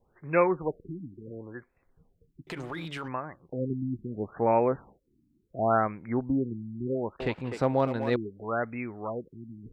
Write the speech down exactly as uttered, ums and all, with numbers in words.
knows what to do. He can read your mind. Animations are flawless. Um, you'll be in the middle of kicking someone, and they will grab you right in the